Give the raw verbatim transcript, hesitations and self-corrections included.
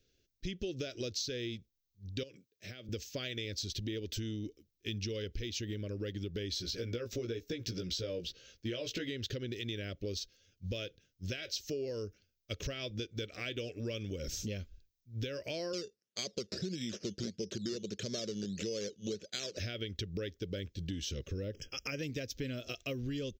people that, let's say, don't have the finances to be able to enjoy a Pacer game on a regular basis, and therefore they think to themselves, the All-Star Game's coming to Indianapolis, but that's for a crowd that, that I don't run with. Yeah. There are opportunities for people to be able to come out and enjoy it without having to break the bank to do so, correct? I think that's been a, a real